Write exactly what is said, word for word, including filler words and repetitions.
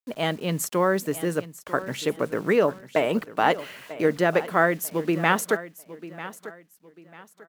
and in stores. This is a partnership with a real bank, but your debit cards will be Master.